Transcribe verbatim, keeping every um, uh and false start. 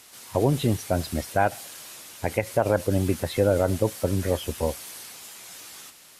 Alguns instants més tard, aquesta rep una invitació de gran duc per un ressopó.